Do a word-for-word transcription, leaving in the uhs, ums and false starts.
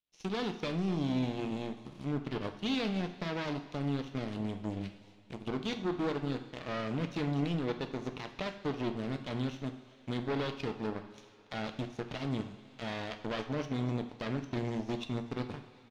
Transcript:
Селялись они внутри России, они оставались, конечно, они были в других губерниях, но тем не менее вот эта закавказская жизнь, она, конечно, наиболее отчетливо их сохранила. Возможно, именно потому, что именно язычная среда.